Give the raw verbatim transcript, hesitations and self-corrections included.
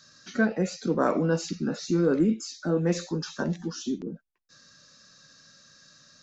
El que busca és trobar una assignació de dits el més constant possible.